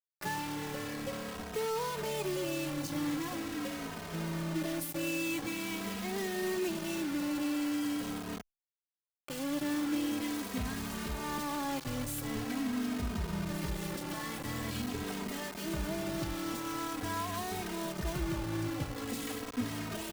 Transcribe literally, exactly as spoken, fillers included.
तू मेरी जाना बसी दिल में मेरे, तेरा मेरा प्यार सनम वादा है कभी होगा न कम।